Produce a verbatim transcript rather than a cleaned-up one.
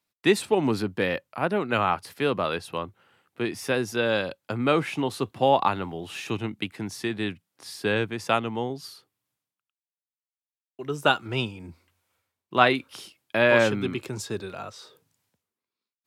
This one was a bit I don't know how to feel about this one, but it says, uh, "Emotional support animals shouldn't be considered service animals." What does that mean? Like, What should they be um considered as?